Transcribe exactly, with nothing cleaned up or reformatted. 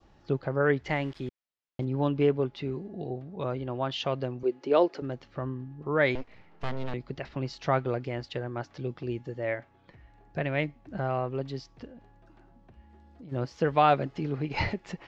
look very tanky, and you won't be able to uh, you know one-shot them with the ultimate from Rey, then you know you could definitely struggle against Jedi Master Luke lead there. But anyway, uh, let's just you know survive until we get